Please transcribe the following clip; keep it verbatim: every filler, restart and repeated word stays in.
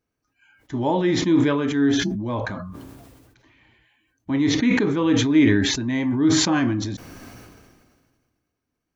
To all these new villagers, welcome. When you speak of village leaders, the name Ruth Simons is